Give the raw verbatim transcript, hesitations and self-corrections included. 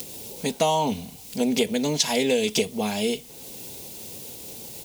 ไม่ต้องเงินเก็บไม่ต้องใช้เลยเก็บไว้